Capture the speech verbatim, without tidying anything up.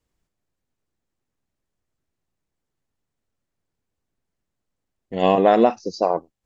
اه لا، لحظة صعبة.